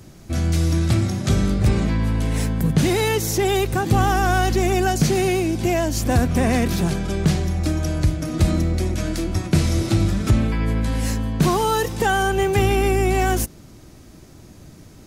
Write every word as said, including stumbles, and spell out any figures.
Potessi cavare la sete a sta terra, portami